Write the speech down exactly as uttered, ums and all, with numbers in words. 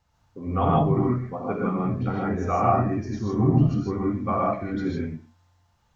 Vom Naumburg wandert man entlang des Saarweges zur Rudelsburg in Bad Kösen.